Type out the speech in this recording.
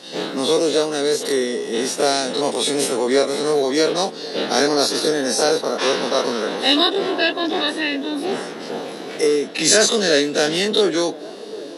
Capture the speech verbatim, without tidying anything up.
Nosotros ya una vez que está toma posición este gobierno, este nuevo gobierno, haremos las gestiones necesarias para poder contar con el recurso. ¿El monto total cuánto va a ser entonces? Eh, quizás con el ayuntamiento yo